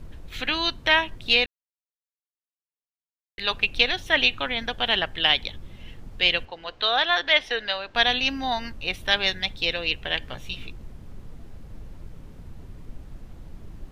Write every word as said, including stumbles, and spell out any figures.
fruta, quiero... Lo que quiero es salir corriendo para la playa. Pero como todas las veces me voy para Limón, esta vez me quiero ir para el Pacífico.